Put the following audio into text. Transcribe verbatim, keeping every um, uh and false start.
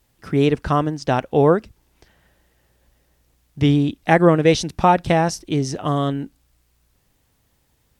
creative commons dot org. The Agro Innovations podcast is on